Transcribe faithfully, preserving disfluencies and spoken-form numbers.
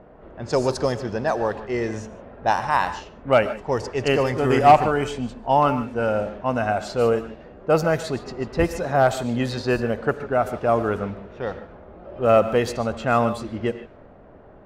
And so what's going through the network is that hash. Right. Of course, it's it, going through the operations on the on the hash. So it doesn't actually. T it takes the hash and uses it in a cryptographic algorithm. Sure. Uh, based on a challenge that you get